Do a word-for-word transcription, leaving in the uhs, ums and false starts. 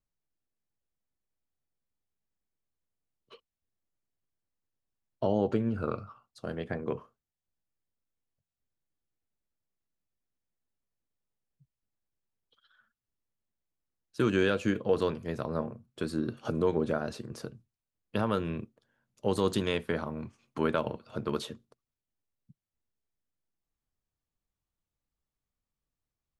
哦，冰河从来没看过。所以我觉得要去欧洲，你可以找那种就是很多国家的行程，因为他们欧洲境内飞航不会到很多钱。